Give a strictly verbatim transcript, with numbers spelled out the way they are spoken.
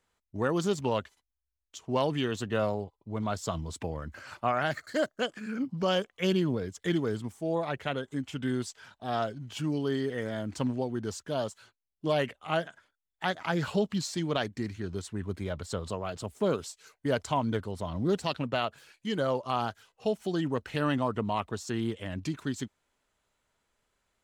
Where was this book twelve years ago when my son was born? All right. But anyways, anyways, before I kind of introduce uh, Julie and some of what we discussed, like I, I, I hope you see what I did here this week with the episodes. All right. So first we had Tom Nichols on. We were talking about, you know, uh, hopefully repairing our democracy and decreasing